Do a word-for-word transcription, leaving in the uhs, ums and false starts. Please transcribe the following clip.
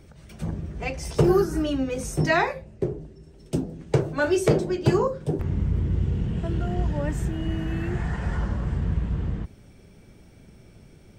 Excuse me, mister. Mommy sit with you? Hello, horsey.